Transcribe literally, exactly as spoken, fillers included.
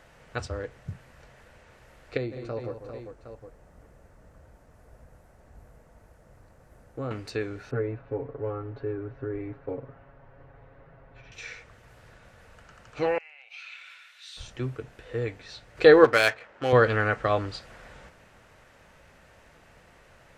That's alright. Okay, teleport, teleport, teleport. One, two, three, four. One, two, three, four. Stupid pigs. Okay, we're back. More internet problems.